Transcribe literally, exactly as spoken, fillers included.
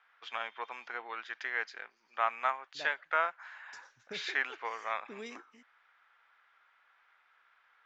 না, আমি প্রথম থেকে বলছি, ঠিক আছে? রান্না হচ্ছে একটা শিল্প। তুমি